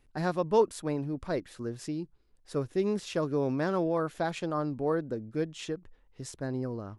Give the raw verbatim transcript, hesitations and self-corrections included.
I have a boatswain who pipes, Livesey, so things shall go man-o'-war fashion on board the good ship Hispaniola.